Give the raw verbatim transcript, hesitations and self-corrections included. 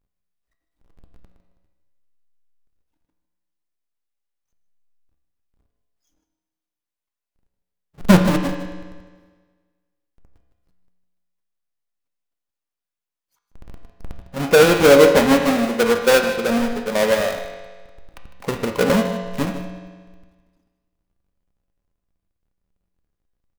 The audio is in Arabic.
انت ايه رياضات عموما درستها قبل كده ان انت تلعبها؟ كرة القدم؟